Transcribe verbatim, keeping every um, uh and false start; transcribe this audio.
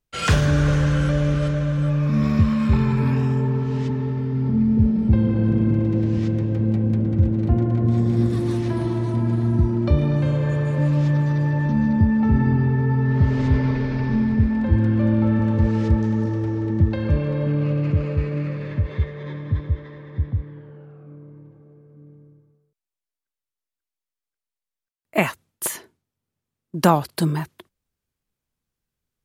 ett. Datumet.